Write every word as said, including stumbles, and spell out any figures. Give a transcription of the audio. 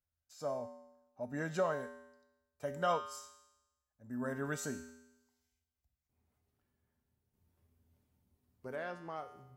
So, hope you enjoy it. Take notes and be ready to receive. But as my